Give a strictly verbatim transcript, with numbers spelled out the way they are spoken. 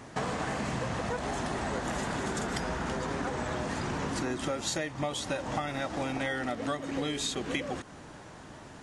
So I've saved most of that pineapple in there, and I've broke it loose so people